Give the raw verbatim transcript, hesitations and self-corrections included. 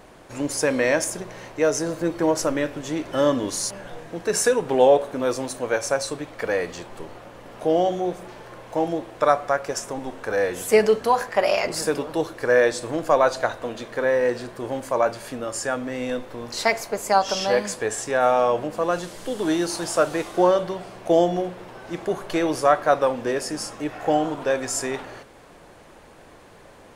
de um semestre e às vezes eu tenho que ter um orçamento de anos. O terceiro bloco que nós vamos conversar é sobre crédito. Como, como tratar a questão do crédito. Sedutor crédito. O sedutor crédito. Vamos falar de cartão de crédito, vamos falar de financiamento. Cheque especial também. Cheque especial. Vamos falar de tudo isso e saber quando, como e por que usar cada um desses e como deve ser